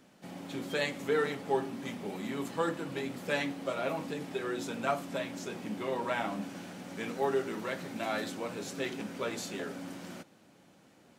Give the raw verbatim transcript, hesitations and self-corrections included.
to thank very important people. You've heard them being thanked, but I don't think there is enough thanks that can go around in order to recognize what has taken place here.